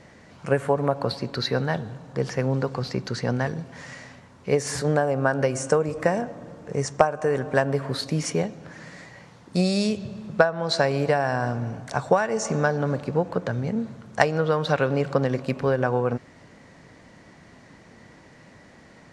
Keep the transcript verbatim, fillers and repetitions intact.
reforma constitucional, del segundo constitucional. Es una demanda histórica, es parte del plan de justicia y vamos a ir a, a Juárez, si mal no me equivoco también. Ahí nos vamos a reunir con el equipo de la gobernación.